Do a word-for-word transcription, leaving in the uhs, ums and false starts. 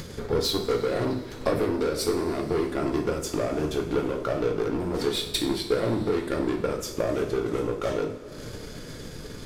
Questo de ani, avem de asemenea doi candidați la alegerile locale de nouăzeci și cinci de ani, doi candidați la alegerile locale